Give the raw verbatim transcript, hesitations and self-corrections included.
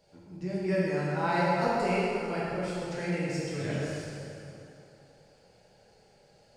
Doing good, man. I update my personal training situation. Yes.